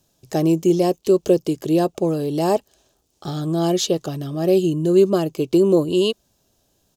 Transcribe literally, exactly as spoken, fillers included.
गिरायकांनी दिल्यात त्यो प्रतिक्रिया पळयल्यार आंगार शेकना मरे ही नवी मार्केटिंग मोहीम.